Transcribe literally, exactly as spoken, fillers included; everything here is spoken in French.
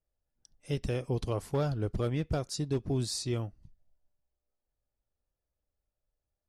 Était autrefois le premier parti d'opposition.